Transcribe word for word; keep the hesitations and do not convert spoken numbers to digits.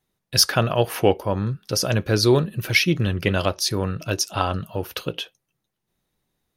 Es kann auch vorkommen, dass eine Person in verschiedenen Generationen als Ahn auftritt.